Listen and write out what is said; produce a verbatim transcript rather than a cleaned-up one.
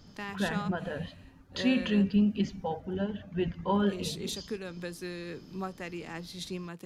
társa, Grandmother. Tree drinking is popular with all és, és a ages. különböző materiális és immateriális